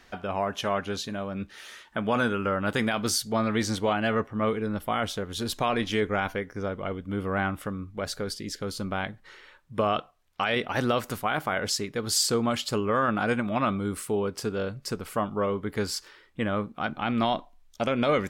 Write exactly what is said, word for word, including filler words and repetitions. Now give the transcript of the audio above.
the hard charges, you know, and, and wanted to learn. I think that was one of the reasons why I never promoted in the fire service. It's partly geographic because I, I would move around from West Coast to East Coast and back. But I, I loved the firefighter seat. There was so much to learn. I didn't want to move forward to the to the front row because, you know, I, I'm not, I don't know everything.